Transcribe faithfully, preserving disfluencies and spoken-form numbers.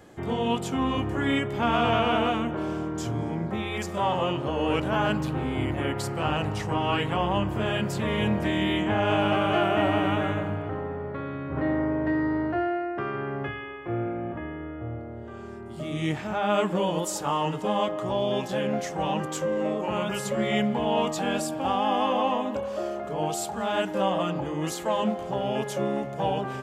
Go to prepare to meet the Lord, and He expand triumphant in the air. Ye heralds, sound the golden trump, to earth's remotest bound. Go spread the news from pole to pole,